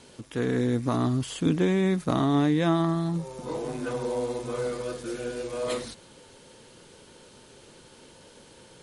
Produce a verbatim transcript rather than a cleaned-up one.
Vasudevaya. Om Namo Bhagavate Vasudevaya.